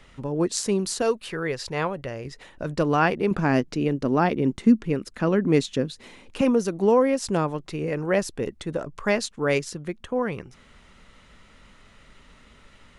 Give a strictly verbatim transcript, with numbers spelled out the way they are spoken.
which seems so curious nowadays, of delight in piety and delight in twopence-colored mischiefs, came as a glorious novelty and respite to the oppressed race of Victorians.